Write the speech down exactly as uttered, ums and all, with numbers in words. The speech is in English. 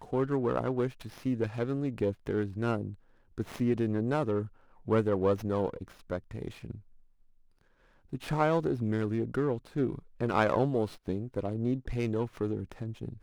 quarter where I wish to see the heavenly gift there is none, but see it in another where there was no expectation. The child is merely a girl too, and I almost think that I need pay no further attention.